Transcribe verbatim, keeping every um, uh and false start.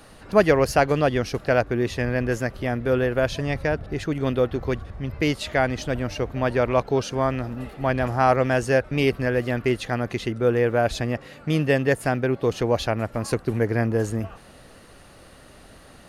Magyarországon nagyon sok településen rendeznek ilyen böllérversenyeket, és úgy gondoltuk, hogy mint Pécskán is nagyon sok magyar lakos van, majdnem háromezer, miért ne legyen Pécskának is egy böllérversenye. Minden december utolsó vasárnapon szoktunk megrendezni.